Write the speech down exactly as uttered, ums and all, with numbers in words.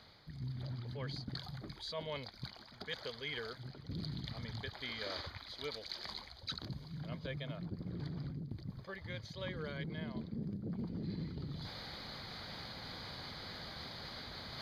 Of course, someone bit the leader, I mean bit the uh, swivel. And I'm taking a pretty good sleigh ride now.